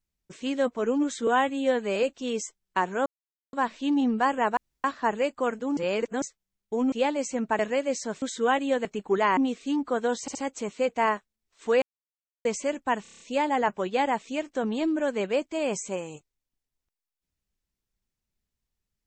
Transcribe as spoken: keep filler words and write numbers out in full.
por un usuario de X, arroba Jimin barra baja record un uniciales en para redes sociales. Usuario de particular Mi cincuenta y dos H Z, fue de ser parcial al apoyar a cierto miembro de B T S.